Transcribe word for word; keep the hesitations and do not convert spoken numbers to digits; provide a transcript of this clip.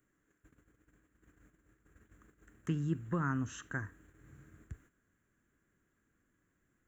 ты ебанушка